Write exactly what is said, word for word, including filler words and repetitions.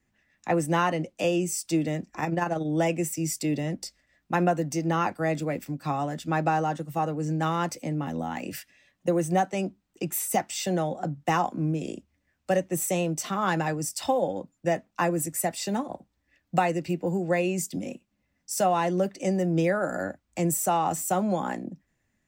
I was not an A student. I'm not a legacy student. My mother did not graduate from college. My biological father was not in my life. There was nothing exceptional about me. But at the same time, I was told that I was exceptional by the people who raised me. So I looked in the mirror and saw someone